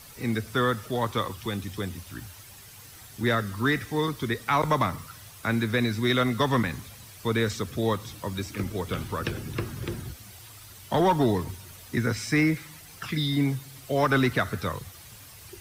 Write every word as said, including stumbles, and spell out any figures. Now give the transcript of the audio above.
in the third quarter of twenty twenty-three. We are grateful to the Alba Bank and the Venezuelan government for their support of this important project. Our goal is a safe, clean, orderly capital